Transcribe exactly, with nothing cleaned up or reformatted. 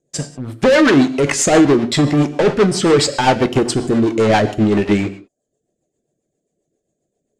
very exciting to the open source advocates within the A I community